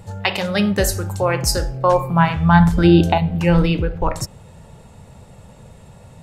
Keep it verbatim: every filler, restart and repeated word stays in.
I can link this record to both my monthly and yearly reports.